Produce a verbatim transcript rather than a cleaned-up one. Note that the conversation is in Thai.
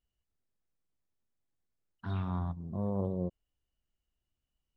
อ๋อเออ